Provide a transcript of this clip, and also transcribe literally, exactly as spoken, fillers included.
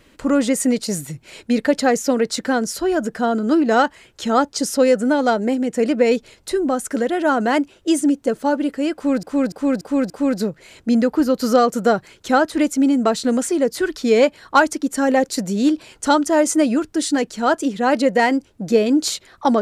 projesini çizdi. Birkaç ay sonra çıkan soyadı kanunuyla kağıtçı soyadını alan Mehmet Ali Bey tüm baskılara rağmen İzmit'te fabrikayı kurdu, kurdu, kurdu, kurdu, kurdu. bin dokuz yüz otuz altıda kağıt üretiminin başlamasıyla Türkiye artık ithalatçı değil, tam tersine yurt dışına kağıt ihraç eden genç ama